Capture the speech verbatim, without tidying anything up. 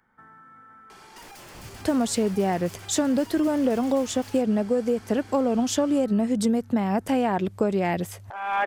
Tomaşa edýäris. Şonda türgenleriň gowşak ýerine göz ýetirip, olaryň şol ýerine hüjüm etmäge taýýarlyk görýäris.